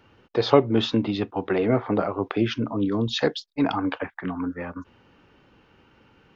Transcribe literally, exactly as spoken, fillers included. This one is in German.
Deshalb müssen diese Probleme von der Europäischen Union selbst in Angriff genommen werden.